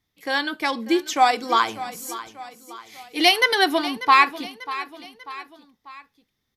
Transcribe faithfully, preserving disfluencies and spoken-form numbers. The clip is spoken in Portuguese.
que é o Detroit Lions. Ele ainda me levou num parque